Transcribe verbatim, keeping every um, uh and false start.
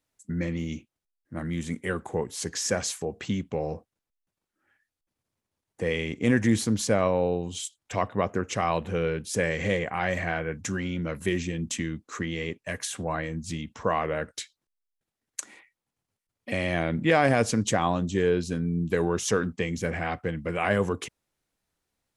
many, and I'm using air quotes, successful people, they introduce themselves, talk about their childhood, say, hey, I had a dream, a vision to create X, Y, and Z product. And yeah, I had some challenges and there were certain things that happened, but I overcame